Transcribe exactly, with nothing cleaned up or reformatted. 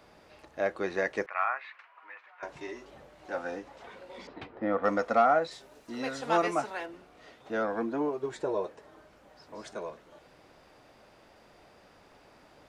Eccoci aqui atrás, como este que está aqui, já veio. Tem o ramo atrás e como é que chamava esse ramo? Que é o ramo do, do estalote. O estalote.